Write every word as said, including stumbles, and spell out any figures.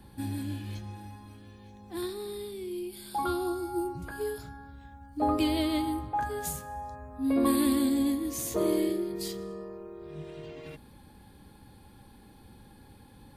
message.